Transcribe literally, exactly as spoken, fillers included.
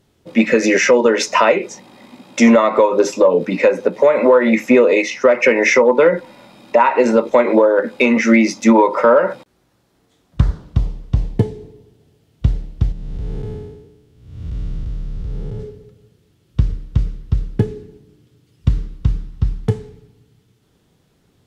because your shoulder is tight, do not go this low, because the point where you feel a stretch on your shoulder, that is the point where injuries do occur.